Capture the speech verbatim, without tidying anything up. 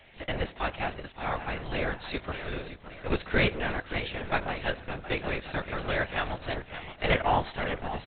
And this podcast is powered by Laird Superfood. It was created under creation by my husband, big wave surfer Laird Hamilton, and it all started with a